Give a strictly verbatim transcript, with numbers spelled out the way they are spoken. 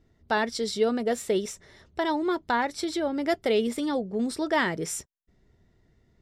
partes de ômega seis para uma parte de ômega três em alguns lugares.